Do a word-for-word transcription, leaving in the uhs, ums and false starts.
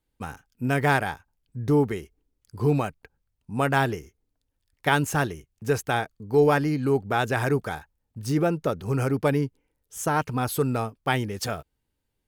नगारा, डोबे, घुमट, मडाले, कान्साले जस्ता गोवाली लोकबाजाहरूका जीवन्त धुनहरू पनि साथमा सुन्न पाइनेछ।